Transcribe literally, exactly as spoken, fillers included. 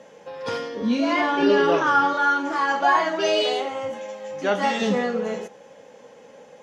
You don't know how long have I waited to touch your lips.